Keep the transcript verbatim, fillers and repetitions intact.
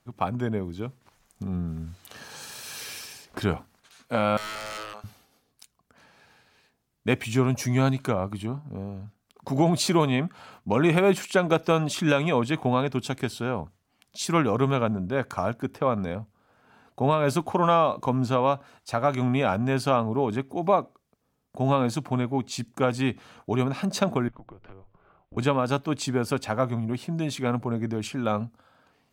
이거 반대네요, 그죠? 음, 그래요. 아, 내 비주얼은 중요하니까, 그죠? 예. 구공칠오 님, 멀리 해외 출장 갔던 신랑이 어제 공항에 도착했어요. 칠월 여름에 갔는데 가을 끝에 왔네요. 공항에서 코로나 검사와 자가격리 안내사항으로 어제 꼬박 공항에서 보내고 집까지 오려면 한참 걸릴 것 같아요. 오자마자 또 집에서 자가격리로 힘든 시간을 보내게 될 신랑.